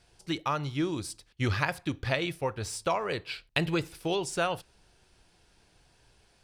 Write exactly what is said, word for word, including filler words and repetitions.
unused. You have to pay for the storage. And with full self